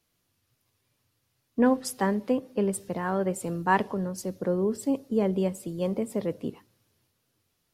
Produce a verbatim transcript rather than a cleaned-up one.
No obstante, el esperado desembarco no se produce y al día siguiente se retira.